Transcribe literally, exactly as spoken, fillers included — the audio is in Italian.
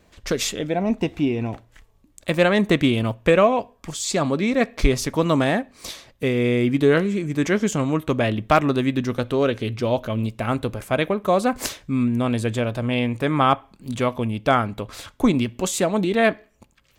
Cioè è veramente pieno. È veramente pieno. Però possiamo dire che secondo me eh, i, videogiochi, i videogiochi sono molto belli. Parlo del videogiocatore che gioca ogni tanto per fare qualcosa, mh, non esageratamente, ma gioca ogni tanto. Quindi possiamo dire